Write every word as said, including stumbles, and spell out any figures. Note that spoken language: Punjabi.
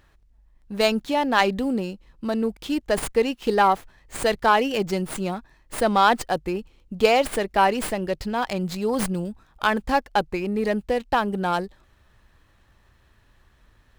ਵੈਂਕਈਆ ਨਾਇਡੂ ਨੇ ਮਨੁੱਖੀ ਤਸਕਰੀ ਖ਼ਿਲਾਫ਼ ਸਰਕਾਰੀ ਏਜੰਸੀਆਂ, ਸਮਾਜ ਅਤੇ ਗ਼ੈਰ ਸਰਕਾਰੀ ਸੰਗਠਨਾਂ ਐੱਨਜੀਓਜ਼ ਨੂੰ ਅਣਥੱਕ ਅਤੇ ਨਿਰੰਤਰ ਢੰਗ ਨਾਲ